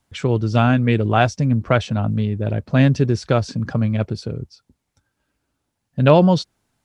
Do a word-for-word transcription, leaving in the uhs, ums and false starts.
architectural design made a lasting impression on me that I plan to discuss in coming episodes. And almost